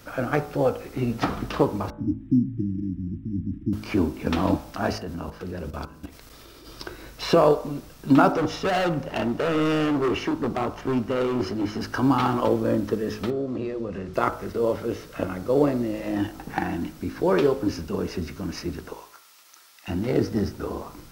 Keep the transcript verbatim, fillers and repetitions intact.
And I thought he talked about too cute, you know. I said, no, forget about it, Nick. So nothing said, and then we were shooting about three days, and he says, come on over into this room here with the doctor's office. And I go in there, and before he opens the door, he says, you're going to see the dog. And there's this dog.